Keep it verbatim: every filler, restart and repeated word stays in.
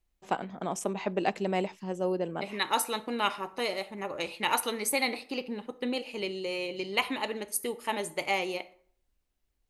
اتفقنا، انا اصلا بحب الاكل مالح فهزود احنا الملح. اصلا كنا حاطين، احنا احنا اصلا نسينا نحكي لك ان نحط ملح لل... للحمه قبل ما تستوي بخمس دقائق.